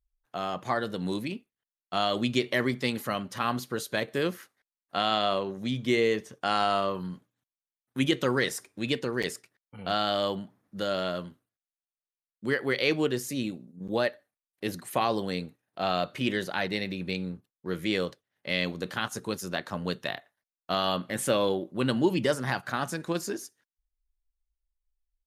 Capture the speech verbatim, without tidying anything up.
uh, part of the movie. Uh, we get everything from Tom's perspective. Uh, we get um, we get the risk. We get the risk. Mm-hmm. Um, the we're we're able to see what is following uh, Peter's identity being revealed and the consequences that come with that. Um, and so when the movie doesn't have consequences,